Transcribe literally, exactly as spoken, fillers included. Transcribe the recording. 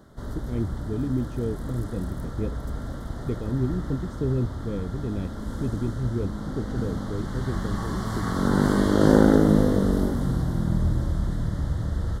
giúp Anh với Liên minh châu đang dần được cải thiện. Để có những phân tích sâu hơn về vấn đề này, biên tập viên Thanh Huyền tiếp tục trao đổi với phóng viên Tổng thống.